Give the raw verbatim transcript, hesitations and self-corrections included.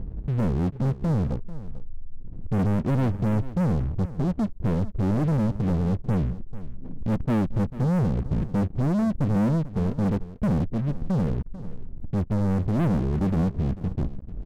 very conservative, so that it is therefore the safest course to eliminate lower things, and to consolidate the performance of the nature and extent of the code, as they are delineated in principle.